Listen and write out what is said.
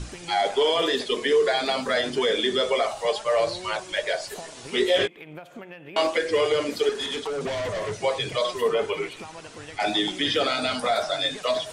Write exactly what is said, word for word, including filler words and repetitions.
Our goal is to build Anambra into a livable and prosperous smart megacity. We aim on petroleum into the digital world of the fourth industrial revolution and envision Anambra as an industrial